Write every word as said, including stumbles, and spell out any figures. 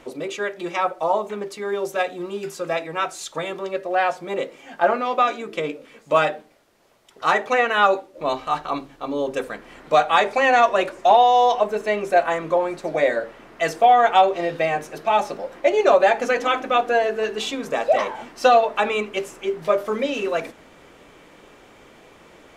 Make sure you have all of the materials that you need so that you're not scrambling at the last minute. I don't know about you, Kate, but I plan out, well, I'm, I'm a little different, but I plan out like all of the things that I'm going to wear as far out in advance as possible. And you know that because I talked about the, the, the shoes that yeah. day. So, I mean, it's, it, but for me, like,